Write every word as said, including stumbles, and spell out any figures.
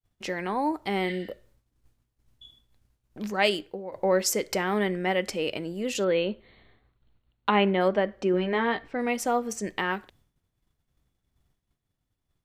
journal and write or, or sit down and meditate. And usually I know that doing that for myself is an act